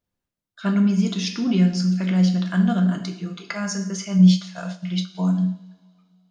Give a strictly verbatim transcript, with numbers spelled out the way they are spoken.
Randomisierte Studien zum Vergleich mit anderen Antibiotika sind bisher nicht veröffentlicht worden.